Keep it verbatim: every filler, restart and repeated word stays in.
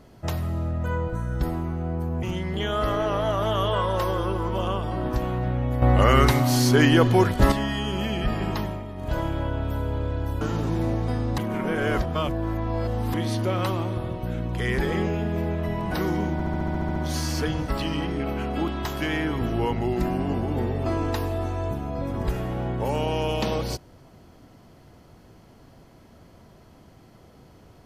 Niña ansia por ti, leva, tu está querendo sentir o teu amor. Oh,